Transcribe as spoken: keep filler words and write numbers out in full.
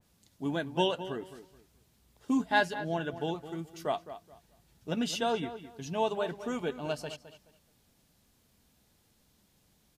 We went bulletproof. Who hasn't wanted a bulletproof truck? Let me show you. There's no other way to prove it unless I show you.